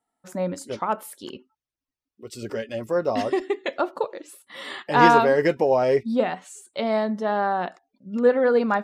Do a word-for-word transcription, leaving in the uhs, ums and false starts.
His name is Trotsky. Which is a great name for a dog. Of course. And he's um, a very good boy. Yes. And uh, literally my